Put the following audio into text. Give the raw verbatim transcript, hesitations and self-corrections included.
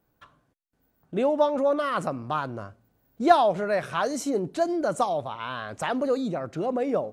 刘邦说：“那怎么办呢？要是这韩信真的造反，咱不就一点辙没有